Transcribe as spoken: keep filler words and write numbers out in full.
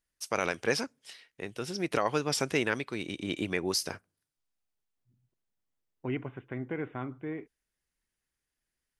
para la empresa. Entonces mi trabajo es bastante dinámico y, y- y me gusta. Oye, pues está interesante.